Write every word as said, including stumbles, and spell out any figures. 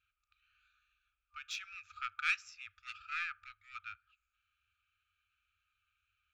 почему в хакассии плохая погода?